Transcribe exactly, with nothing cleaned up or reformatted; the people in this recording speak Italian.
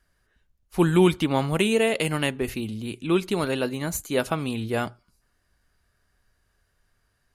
Fu l'ultimo a morire e non ebbe figli, l'ultimo della dinastia famiglia